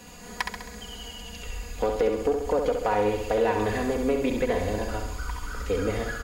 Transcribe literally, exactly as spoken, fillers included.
พอเต็มปุ๊บก็จะไปไปหลังนะฮะไม่ไม่บินไปไหนแล้วนะครับเห็นไหมฮะ